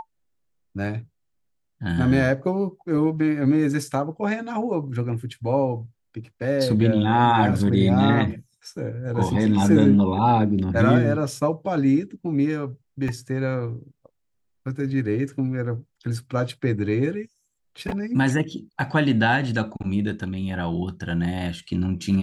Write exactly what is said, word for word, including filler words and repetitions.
né? Na minha Ah, época, eu, eu, me, eu me exercitava correndo na rua, jogando futebol, subindo em pique-pega, ah, subindo em árvore, árvore. né? Isso, Era assim que Correndo, nadando você... no lago, no Era, rio. era só o palito, comia besteira até direito, comia era aqueles pratos de pedreiro e tinha nem... Mas é que a qualidade da comida também era outra, né? Acho que não tinha